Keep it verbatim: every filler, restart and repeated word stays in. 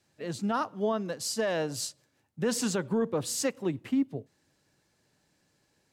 is not one that says this is a group of sickly people.